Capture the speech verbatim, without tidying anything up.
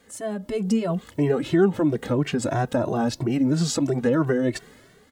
It's a big deal. And, you know, hearing from the coaches at that last meeting, this is something they're very excited